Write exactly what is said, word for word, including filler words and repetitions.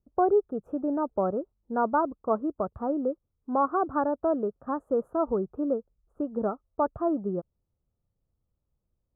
ଏପରି କିଛିଦିନ ପରେ ନବାବ କହି ପଠାଇଲେ, ମହାଭାରତ ଲେଖା ଶେଷ ହୋଇଥିଲେ ଶୀଘ୍ର ପଠାଇ ଦିଅ।